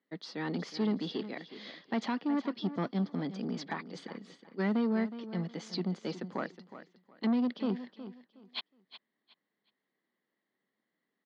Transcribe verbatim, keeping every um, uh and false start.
surrounding student behavior by talking with the people implementing these practices, where they work, and with the students they support. I'm Megan Cave.